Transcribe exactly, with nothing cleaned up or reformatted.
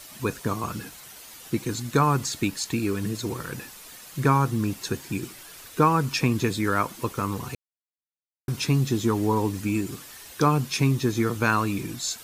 with God, because God speaks to you in his word. God meets with you. God changes your outlook on life. God changes your worldview. God changes your values.